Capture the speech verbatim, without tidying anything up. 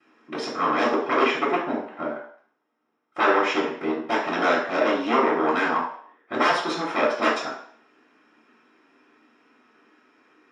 Was I that Polly should have written her, for she had been back in America a year or more now, and this was her first letter.